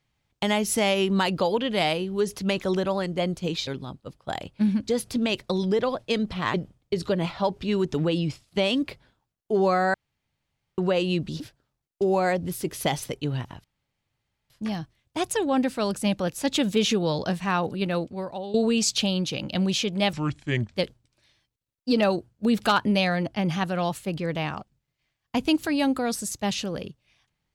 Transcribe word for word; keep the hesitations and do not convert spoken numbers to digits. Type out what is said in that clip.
And I say, my goal today was to make a little indentation or lump of clay, mm-hmm. just to make a little impact is going to help you with the way you think or the way you behave or the success that you have. Yeah. That's a wonderful example. It's such a visual of how, you know, we're always changing and we should never think that, you know, we've gotten there and, and have it all figured out. I think for young girls especially,